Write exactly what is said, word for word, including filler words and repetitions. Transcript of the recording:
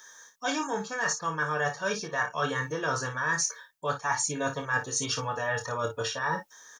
آیا ممکن است تا مهارت‌هایی که در آینده لازم است با تحصیلات مدرسه شما در ارتباط باشد؟